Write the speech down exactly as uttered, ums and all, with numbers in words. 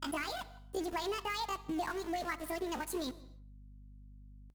A diet? Did you claim that diet? That's the only weight loss facility that works for me.